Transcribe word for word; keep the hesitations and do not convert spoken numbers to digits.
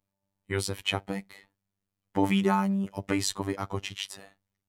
Josef Čapek, Povídání o pejskovi a kočičce.